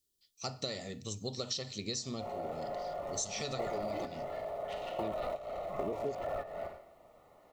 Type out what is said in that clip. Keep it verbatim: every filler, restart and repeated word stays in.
حتى يعني بتظبط لك شكل جسمك و... وصحتك عامة يعني. مم.